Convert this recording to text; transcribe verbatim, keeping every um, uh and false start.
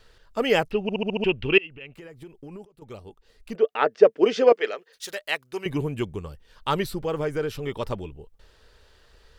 আমি এতগুলো বছর ধরে এই ব্যাংকের একজন অনুগত গ্রাহক, কিন্তু আজ যা পরিষেবা পেলাম সেটা একদমই গ্রহণযোগ্য নয়। আমি সুপারভাইজারের সঙ্গে কথা বলব।